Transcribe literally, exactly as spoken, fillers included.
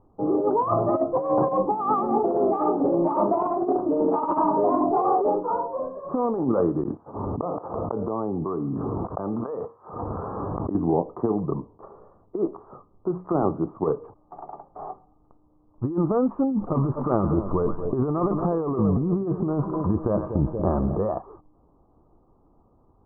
Charming ladies, but a dying breed, and this is what killed them. It's the Strowger switch. The invention of the Strowger switch is another tale of deviousness, deception, and death.